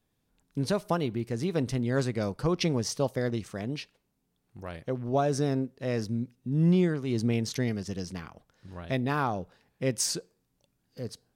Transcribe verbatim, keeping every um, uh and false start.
And it's so funny because even ten years ago, coaching was still fairly fringe. Right. It wasn't as nearly as mainstream as it is now. Right. And now it's it's